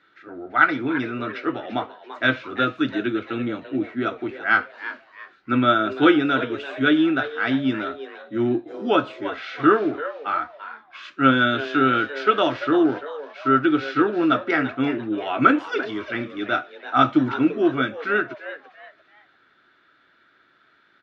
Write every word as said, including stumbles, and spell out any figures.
完了以后你才能吃饱嘛，才使得自己这个生命不虚不全。那么所以呢，这个学阴的含义呢，有获取食物啊，嗯、呃、是吃到食物，使这个食物呢变成我们自己身体的啊组成部分，支